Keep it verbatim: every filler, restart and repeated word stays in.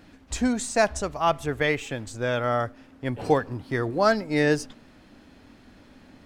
two sets of observations that are important here. One is